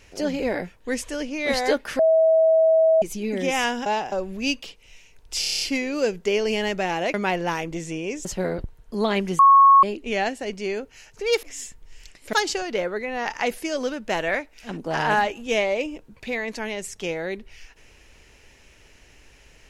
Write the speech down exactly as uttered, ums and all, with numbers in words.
Still here. We're still here. We're still crazy these years. Yeah. Uh, week two of daily antibiotic for my Lyme disease. It's her Lyme disease. Yes, I do. It's going to be a fun show today. We're going to, I feel a little bit better. I'm glad. Uh, yay. Parents aren't as scared.